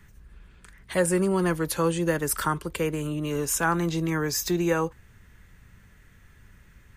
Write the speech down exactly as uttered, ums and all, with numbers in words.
Has anyone ever told you that it's complicated and you need a sound engineer or a studio?